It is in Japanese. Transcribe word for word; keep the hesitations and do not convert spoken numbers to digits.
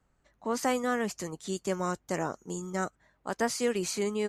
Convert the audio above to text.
交際のある人に聞いて回ったら、みんな、私より収入